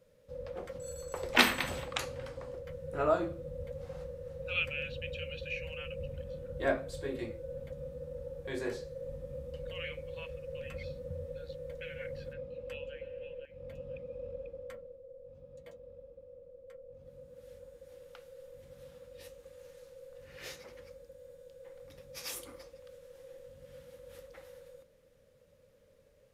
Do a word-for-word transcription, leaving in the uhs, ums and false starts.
Hello? Hello, may I speak to Mister Sean Adams, please? Yeah, speaking. Who's this? I'm calling on behalf of the police. There's been an accident involving... involving...